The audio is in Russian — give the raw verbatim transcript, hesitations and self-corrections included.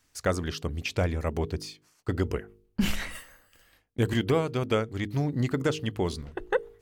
сказывали, что мечтали работать в ка гэ бэ. Я говорю, да, да, да. Говорит, ну, никогда ж не поздно.